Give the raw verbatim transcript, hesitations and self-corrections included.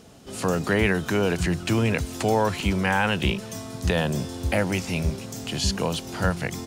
For a greater good, if you're doing it for humanity, then everything just goes perfect.